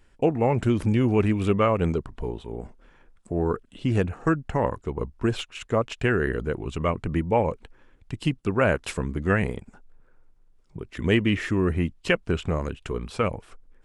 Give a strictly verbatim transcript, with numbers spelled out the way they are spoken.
Old Longtooth knew what he was about in the proposal, for he had heard talk of a brisk Scotch terrier that was about to be bought to keep the rats from the grain. But you may be sure he kept this knowledge to himself,